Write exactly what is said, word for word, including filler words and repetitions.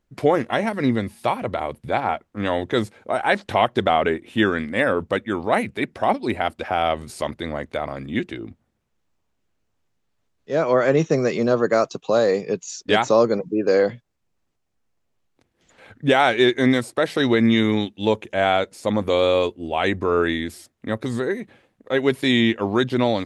point. I haven't even thought about that, you know, because I've talked about it here and there, but you're right. They probably have to have something like that on YouTube. Yeah, or anything that you never got to play. It's yeah. it's all going to be there. Yeah, it, and especially when you look at some of the libraries, you know, because like with the original and